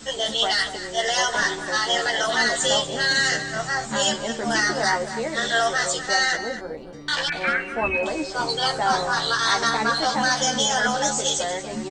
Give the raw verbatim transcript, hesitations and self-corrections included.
Um, in particular, I was very interested in drug delivery and formulation, so I decided to come to the University of Pittsburgh.